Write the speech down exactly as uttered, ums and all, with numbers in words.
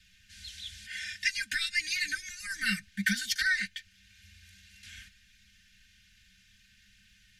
Then you probably need a new motor mount because it's cracked.